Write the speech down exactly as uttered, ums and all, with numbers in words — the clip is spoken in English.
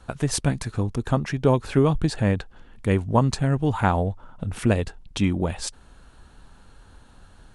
At this spectacle the country dog threw up his head, gave one terrible howl, and fled due west.